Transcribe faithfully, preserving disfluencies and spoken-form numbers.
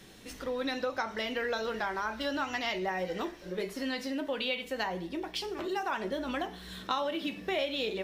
സ്ക്രൂവിന് എന്തോ കംപ്ലൈന്റ് ഉള്ളത് കൊണ്ടാണ്. ആദ്യമൊന്നും അങ്ങനെ അല്ലായിരുന്നു. വെച്ചിരുന്ന് വെച്ചിരുന്ന് പൊടിയടിച്ചതായിരിക്കും. പക്ഷെ നല്ലതാണ് ഇത്. നമ്മൾ ആ ഒരു ഹിപ്പ് ഏരിയയില്ലേ